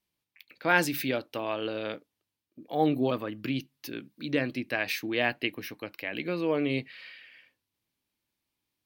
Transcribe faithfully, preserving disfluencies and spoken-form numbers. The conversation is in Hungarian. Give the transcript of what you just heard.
kvázi fiatal, angol vagy brit identitású játékosokat kell igazolni.